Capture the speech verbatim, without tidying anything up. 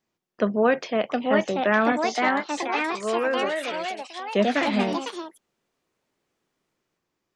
The vortex, the vortex has a balance, balance, balance, balance, balance, different heads.